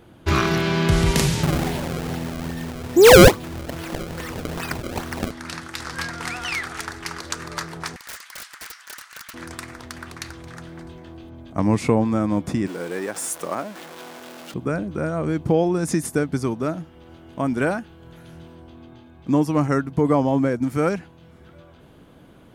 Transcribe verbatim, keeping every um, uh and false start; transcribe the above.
Jeg må se om det er noen tidligere gjester her. Så der, der har vi Paul i siste episode. Andre? Noen som har hørt på Gammel Maiden før?